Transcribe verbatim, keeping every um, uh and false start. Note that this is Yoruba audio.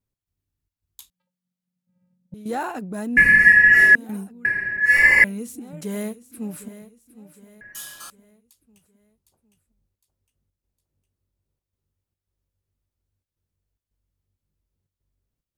Ìyá àgbà ní ẹ̀rín, ẹ̀rín sì jẹ́ funfun.